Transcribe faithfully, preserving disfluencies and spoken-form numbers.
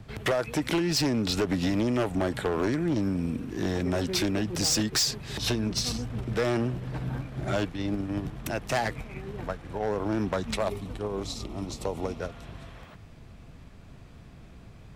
Practically since the beginning of my career in uh, nineteen eighty-six. Since then, I've been attacked by the government, by traffickers and stuff like that.